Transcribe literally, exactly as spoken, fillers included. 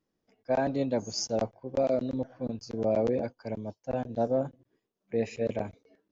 Kandi ndagusaba kuba n'umukunzi wawe akaramata ndaba prefera.